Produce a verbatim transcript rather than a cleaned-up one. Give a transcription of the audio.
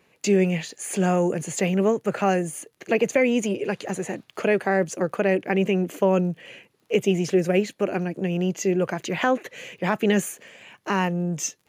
doing it slow and sustainable, because like it's very easy, like as I said, cut out carbs or cut out anything fun. It's easy to lose weight, but I'm like, no, you need to look after your health, your happiness, and